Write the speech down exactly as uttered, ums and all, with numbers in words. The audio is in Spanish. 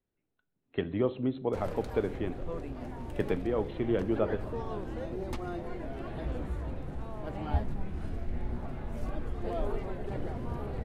Que el Dios mismo de Jacob te defienda, que te envíe auxilio y ayuda de ti.